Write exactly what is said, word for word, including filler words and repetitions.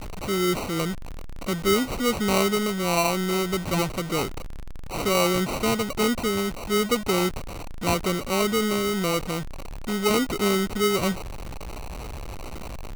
Jerusalem, a breach was made in the wall near the Jaffa Gate. So instead of entering through the gate like an ordinary mortal, he went in through a